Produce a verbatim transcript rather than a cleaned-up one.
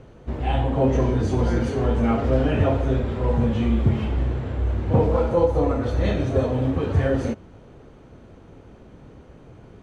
Agricultural resources, for example, and it helps the growth in G D P. But what folks don't understand is that when you put tariffs in